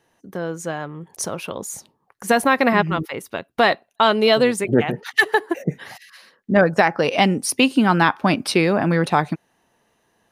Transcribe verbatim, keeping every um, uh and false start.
those um, socials. Because that's not going to happen mm-hmm. on Facebook, but on the others it can. No, exactly. And speaking on that point too, and we were talking